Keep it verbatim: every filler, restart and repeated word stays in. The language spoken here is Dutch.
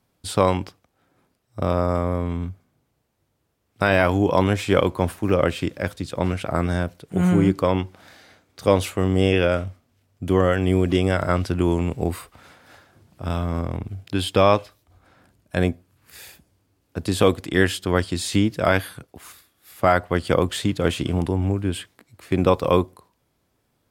Interessant. Um, nou ja, hoe anders je je ook kan voelen als je echt iets anders aan hebt. Of mm. hoe je kan transformeren door nieuwe dingen aan te doen. Of, um, dus dat. En ik, het is ook het eerste wat je ziet eigenlijk. Of vaak wat je ook ziet als je iemand ontmoet. Dus ik vind dat ook